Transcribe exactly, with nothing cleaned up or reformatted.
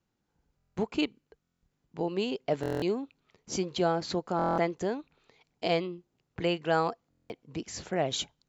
Bukit Purmei Avenue Senja Soka Centre and Playground at Big Splash